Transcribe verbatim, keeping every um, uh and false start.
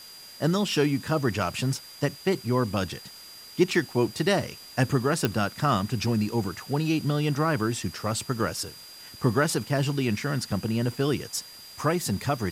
And they'll show you coverage options that fit your budget. Get your quote today at Progressive dot com to join the over twenty-eight million drivers who trust Progressive. Progressive Casualty Insurance Company and Affiliates. Price and coverage